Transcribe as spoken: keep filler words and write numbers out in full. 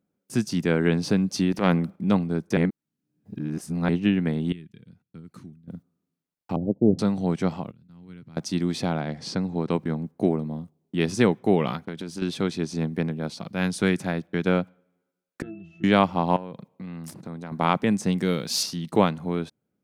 自己的人生阶段弄得这没日没夜的，何苦呢？好好过生活就好了。然后为了把它记录下来，生活都不用过了吗？也是有过啦，可就是休息的时间变得比较少，但所以才觉得更需要好好，嗯，怎么讲，把它变成一个习惯，或者